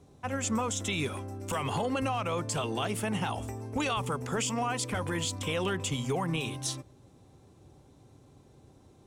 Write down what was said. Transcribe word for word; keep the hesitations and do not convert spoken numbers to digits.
matters most to you. From home and auto to life and health, we offer personalized coverage tailored to your needs.